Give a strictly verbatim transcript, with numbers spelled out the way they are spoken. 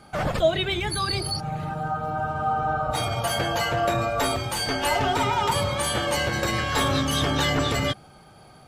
Sorry भैया sorry.